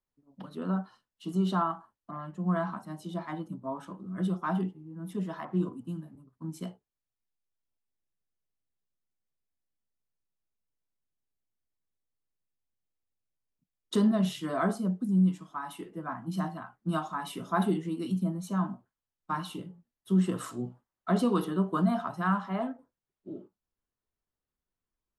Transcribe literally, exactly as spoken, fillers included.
我觉得实际上，嗯，中国人好像其实还是挺保守的，而且滑雪这个运动确实还是有一定的那个风险。真的是，而且不仅仅是滑雪，对吧？你想想，你要滑雪，滑雪就是一个一天的项目，滑雪、租雪服，而且我觉得国内好像还我